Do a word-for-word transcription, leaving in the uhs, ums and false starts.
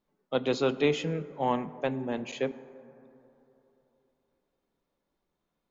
A dissertation on penmanship.